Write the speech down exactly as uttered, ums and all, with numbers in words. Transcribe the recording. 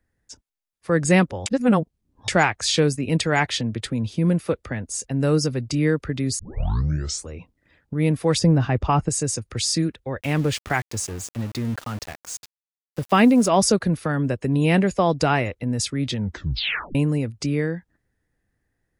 For example, tracks shows the interaction between human footprints and those of a deer produced reinforcing the hypothesis of pursuit or ambush practices in a dune context. The findings also confirm that the Neanderthal diet in this region consists mainly of deer,